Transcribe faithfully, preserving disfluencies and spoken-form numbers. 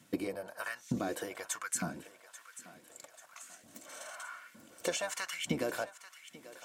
beginnen, Rentenbeiträge zu bezahlen. Geschäft der Techniker.